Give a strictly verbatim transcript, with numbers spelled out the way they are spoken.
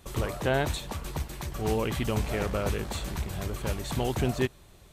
like that. Or if you don't care about it, you can have a fairly small transition.